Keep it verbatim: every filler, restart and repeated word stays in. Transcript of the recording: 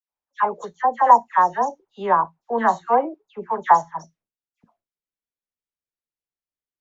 Al costat de les cases hi ha un escoll i fortassa.